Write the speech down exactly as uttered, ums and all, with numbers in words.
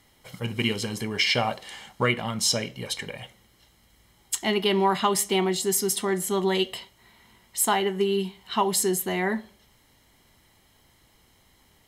or the videos as they were shot right on site yesterday. And again, more house damage. This was towards the lake side of the houses there.